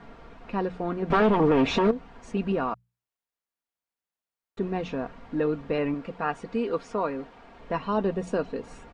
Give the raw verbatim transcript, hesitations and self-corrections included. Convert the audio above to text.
California Bearing Ratio, C B R. To measure load-bearing capacity of soil, the harder the surface,